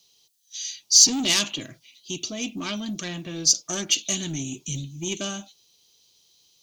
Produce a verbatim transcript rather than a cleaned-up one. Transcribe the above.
Soon after, he played Marlon Brando's arch-enemy in Viva!